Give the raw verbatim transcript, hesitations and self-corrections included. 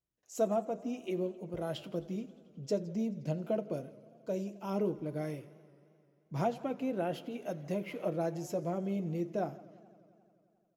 सभापति एवं उपराष्ट्रपति जगदीप धनखड़ पर कई आरोप लगाए। भाजपा के राष्ट्रीय अध्यक्ष और राज्यसभा में नेता